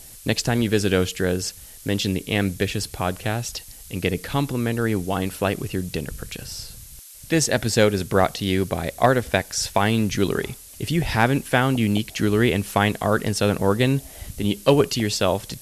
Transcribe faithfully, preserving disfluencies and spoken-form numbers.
Next time you visit Ostra's, mention the Ambitious Podcast and get a complimentary wine flight with your dinner purchase. This episode is brought to you by Artifacts Fine Jewelry. If you haven't found unique jewelry and fine art in Southern Oregon, then you owe it to yourself to